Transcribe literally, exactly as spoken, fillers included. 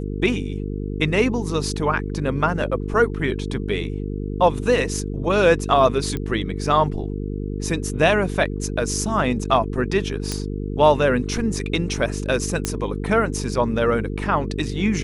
Be enables us to act in a manner appropriate to be. Of this, words are the supreme example, since their effects as signs are prodigious, while their intrinsic interest as sensible occurrences on their own account is usually